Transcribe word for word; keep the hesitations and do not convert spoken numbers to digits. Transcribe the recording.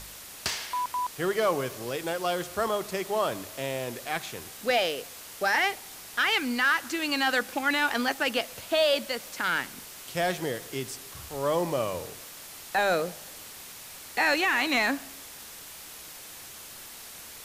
Here we go with Late Night Liars promo, take one, and action. Wait, what? I am not doing another porno unless I get paid this time. Cashmere, it's promo. Oh. Oh, yeah, I know.